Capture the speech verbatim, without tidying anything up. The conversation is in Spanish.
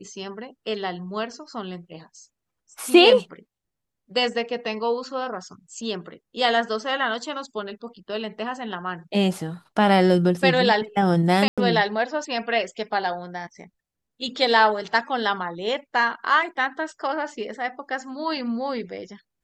diciembre, el almuerzo son lentejas. ¿Sí? Siempre. Desde que tengo uso de razón, siempre. Y a las doce de la noche nos pone el poquito de lentejas en la mano. Eso, para los Pero bolsillos el, de al- la pero el abundancia. almuerzo siempre es que para la abundancia. Y que la vuelta con la maleta. Ay, tantas cosas. Y esa época es muy, muy bella.